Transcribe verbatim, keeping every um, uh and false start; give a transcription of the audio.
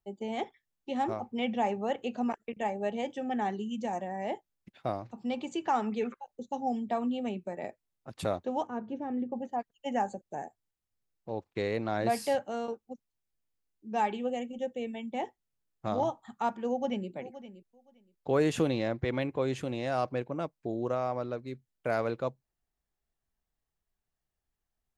देते हैं कि हम हाँ अपने ड्राइवर एक हमारे ड्राइवर है जो मनाली ही जा रहा है हाँ। अपने किसी काम के, उसका उसका होम टाउन ही वहीं पर है। अच्छा। तो वो आपकी फैमिली को भी साथ लेके जा सकता है। Okay nice. बट उस गाड़ी वगैरह की जो पेमेंट है वो हाँ आप लोगों को देनी पड़ेगी। कोई इशू नहीं है, पेमेंट कोई इशू नहीं है। आप मेरे को ना पूरा मतलब कि ट्रैवल का